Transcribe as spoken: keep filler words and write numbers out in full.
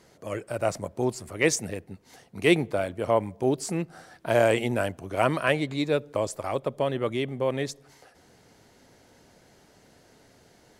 dass wir Bozen vergessen hätten. Im Gegenteil, wir haben Bozen äh, in ein Programm eingegliedert, das der Autobahn übergeben worden ist.